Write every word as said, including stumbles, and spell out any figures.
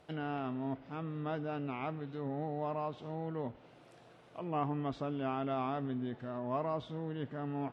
محمدا عبده ورسوله. اللهم صل على عبدك ورسولك محمد